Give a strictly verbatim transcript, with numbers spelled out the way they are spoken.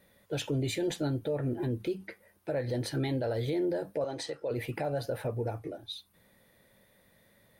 Les condicions d'entorn antic per al llançament de l'agenda poden ser qualificades de favorables.